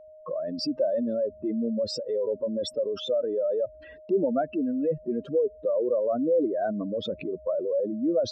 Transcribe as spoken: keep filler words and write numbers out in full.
vastakkain. Sitä ennen ajettiin muun muassa Euroopan mestaruussarjaa ja Timo Mäkinen on ehtinyt voittaa urallaan neljä M M-osakilpailua eli Jyväs